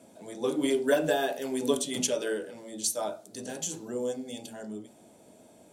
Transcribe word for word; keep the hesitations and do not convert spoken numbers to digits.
And we look, we read that, and we looked at each other, and we just thought, did that just ruin the entire movie?